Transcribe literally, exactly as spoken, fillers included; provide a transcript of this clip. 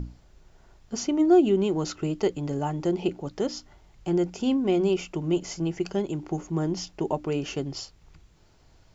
a similar unit was created in the London headquarters and the team managed to make significant improvements to operations